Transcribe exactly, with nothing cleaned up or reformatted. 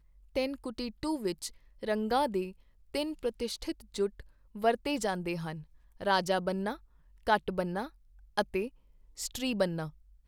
ਤੇਨਕੁਟੀਟੂ ਵਿੱਚ ਰੰਗਾਂ ਦੇ ਤਿੰਨ ਪ੍ਰਤਿਸ਼ਠਿਤ ਜੁੱਟ ਵਰਤੇ ਜਾਂਦੇ ਹਨ ਰਾਜਾਬੰਨਾ, ਕਟਬੰਨਾ ਅਤੇ ਸਟ੍ਰੀਬੰਨਾ।